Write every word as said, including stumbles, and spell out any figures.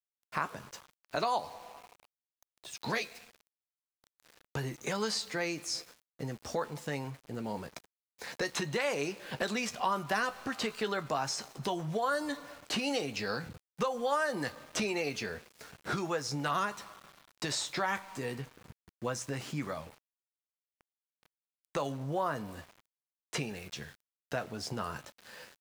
happened at all. It's great. But it illustrates an important thing in the moment. That today, at least on that particular bus, the one teenager, the one teenager who was not distracted was the hero. The one teenager that was not